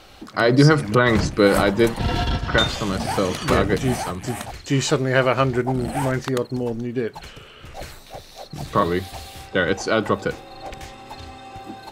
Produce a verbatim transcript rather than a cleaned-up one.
I do have planks, but I did craft some myself. But yeah, I'll get you some. Did, do you suddenly have one hundred ninety odd more than you did? Probably. There, it's. I dropped it.